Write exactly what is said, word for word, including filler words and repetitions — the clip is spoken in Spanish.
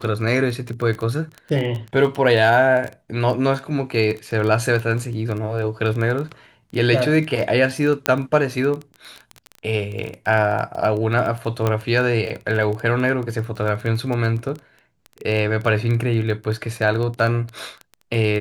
Negros negros, ese tipo de cosas. Sí. Pero por allá no, no es como que se hablase tan seguido, ¿no? De agujeros negros. Y el hecho Claro. de que haya sido tan parecido eh, a, a una fotografía de el agujero negro que se fotografió en su momento, eh, me pareció increíble, pues que sea algo tan